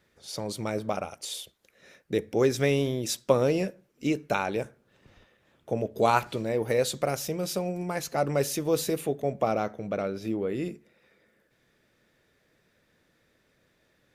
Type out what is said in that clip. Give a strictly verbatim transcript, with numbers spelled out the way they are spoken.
são os mais baratos. Depois vem Espanha e Itália como quarto, né? O resto para cima são mais caros, mas se você for comparar com o Brasil aí,